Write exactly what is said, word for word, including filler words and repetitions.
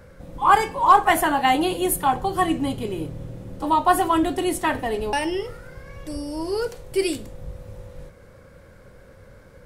और एक और पैसा लगाएंगे इस कार्ड को खरीदने के लिए। तो वापस से वन टू थ्री स्टार्ट करेंगे। One two three.